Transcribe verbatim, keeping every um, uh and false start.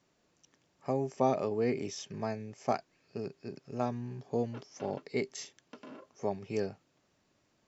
How Far away IS Man Fatt Lam Home For Aged from here